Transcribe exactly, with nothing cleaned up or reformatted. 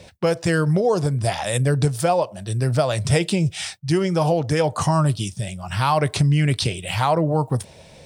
but they're more than that. And their development and their development, taking, doing the whole Dale Carnegie thing on how to communicate, how to work with